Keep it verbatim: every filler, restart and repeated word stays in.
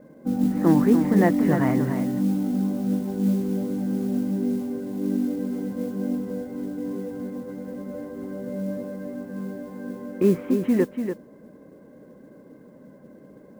Son rythme naturel. Et si tu le